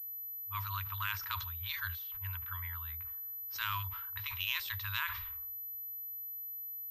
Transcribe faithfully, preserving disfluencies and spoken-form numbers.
over like the last couple of years in the Premier League. So I think the answer to that